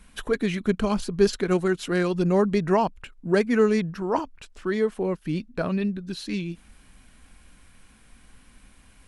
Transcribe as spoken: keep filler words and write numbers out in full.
As quick as you could toss a biscuit over its rail, the Nordby dropped, regularly dropped three or four feet down into the sea.